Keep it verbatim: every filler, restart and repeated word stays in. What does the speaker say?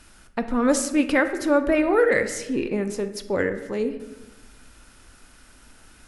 I promise to be careful to obey orders, he answered sportively.